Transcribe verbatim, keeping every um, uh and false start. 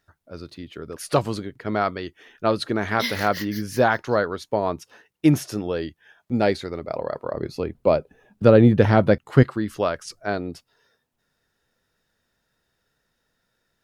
as a teacher. That stuff was going to come at me, and I was going to have to have the exact right response instantly. Nicer than a battle rapper, obviously, but that I needed to have that quick reflex. And